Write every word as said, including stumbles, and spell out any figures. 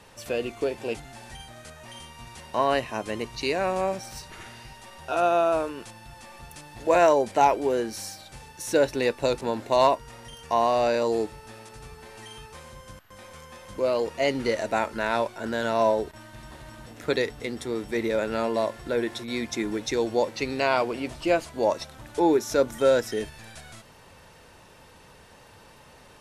fairly quickly. I have an itchy ass. Um, well, that was certainly a Pokemon part. I'll, well, end it about now, and then I'll put it into a video, and I'll upload it to YouTube, which you're watching now, what you've just watched. Oh, it's subversive.